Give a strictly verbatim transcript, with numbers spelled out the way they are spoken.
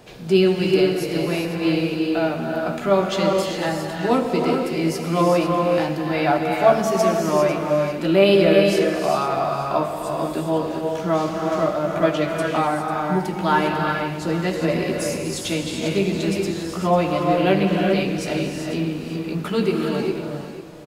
deal with it, the way we um, approach it and work with it is growing, and the way our performances are growing, the layers uh, of, of the whole pro, pro, uh, project are multiplying. So in that way it's, it's changing. I think it's just growing and we're learning new things, and in, including